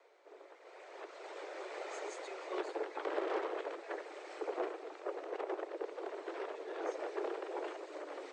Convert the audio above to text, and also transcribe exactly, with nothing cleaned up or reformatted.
This is too close for comfort.